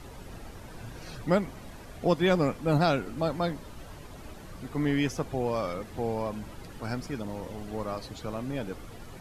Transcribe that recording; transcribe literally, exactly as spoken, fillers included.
Men återigen den här, man, man vi kommer ju visa på, på, på hemsidan och, och våra sociala medier